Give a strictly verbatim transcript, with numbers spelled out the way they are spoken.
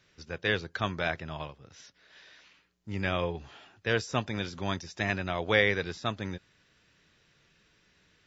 is that there's a comeback in all of us. You know, there's something that is going to stand in our way, that is something that